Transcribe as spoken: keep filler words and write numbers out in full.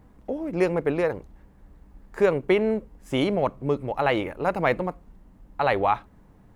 โอ้ยเรื่องไม่เป็นเรื่องเครื่องปริ้นสีหมดหมึกหมดอะไรอีกแล้วทำไมต้องมาอะไรวะ